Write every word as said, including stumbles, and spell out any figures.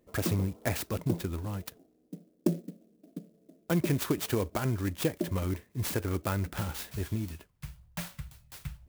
pressing the S button to the right. And can switch to a band reject mode instead of a band pass if needed.